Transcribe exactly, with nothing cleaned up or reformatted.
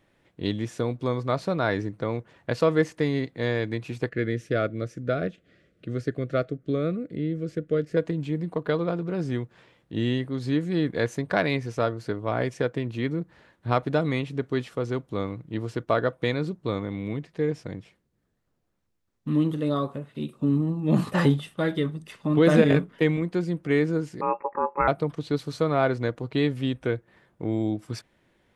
Eles são planos nacionais, então é só ver se tem é, dentista credenciado na cidade, que você contrata o plano e você pode ser atendido em qualquer lugar do Brasil. E inclusive é sem carência, sabe? Você vai ser atendido rapidamente depois de fazer o plano. E você paga apenas o plano, é muito interessante. Muito legal, cara. Fiquei com vontade de pagar, vou te Pois contar, é, viu? tem muitas empresas que tratam para os seus funcionários, né? Porque evita o